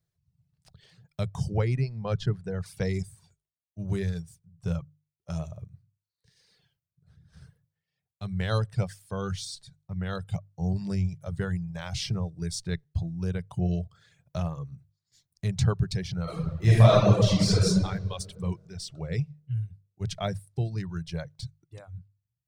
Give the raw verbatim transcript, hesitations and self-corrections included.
equating much of their faith with the uh, America first, America only, a very nationalistic, political um, interpretation of, if I love Jesus, I must vote this way, mm. which I fully reject. Yeah.